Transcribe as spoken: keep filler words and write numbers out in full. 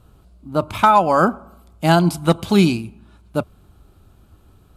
the power and the plea.